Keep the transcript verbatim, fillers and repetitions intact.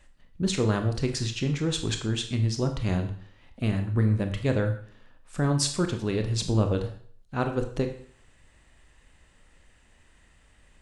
Mister Lamel takes his gingerous whiskers in his left hand, and, bringing them together, frowns furtively at his beloved, out of a thick